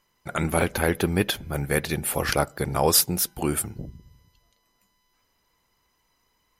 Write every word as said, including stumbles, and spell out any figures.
Mein Anwalt teilte mit, man werde den Vorschlag genauestens prüfen.